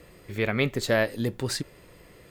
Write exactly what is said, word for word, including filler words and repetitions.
veramente, cioè, le possibilità